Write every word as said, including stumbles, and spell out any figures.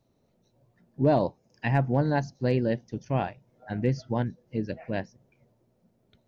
Well, I have one last playlist to try, and this one is a classic.